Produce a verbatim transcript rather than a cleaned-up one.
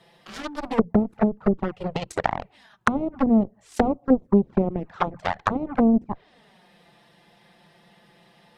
I'm going to be the best coach I can be today. I am going to selflessly share my content. I am going to